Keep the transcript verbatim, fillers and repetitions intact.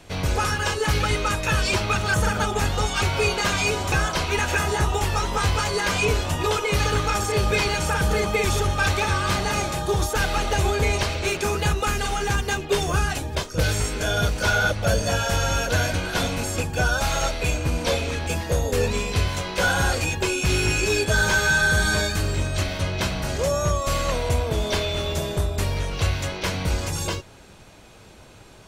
Para lang may makain, bakla sa tawag mo ay pinain ka. Inakala mo pagpapalain, ngunit ano bang silbi ng sakripisyo pag-aalay? Kung sa bandang huli, ikaw naman na wala ng buhay. Kas nakapalaran ang sikapin mong tipunin kaibigan. Oh.